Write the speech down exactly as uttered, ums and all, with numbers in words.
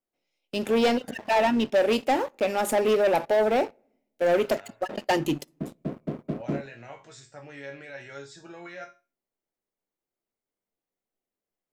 incluyendo sacar a mi perrita, que no ha salido la pobre, pero ahorita que aguante tantito. Órale, no, pues está muy bien. Mira, yo sí lo voy a